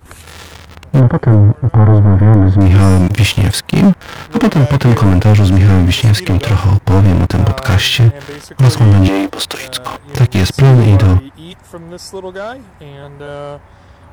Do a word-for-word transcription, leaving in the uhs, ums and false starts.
No, potem porozmawiamy z Michałem Wiśniewskim, a potem po tym komentarzu z Michałem Wiśniewskim trochę opowiem o tym podcaście oraz mam nadzieję po stoicku. Taki jest plan i do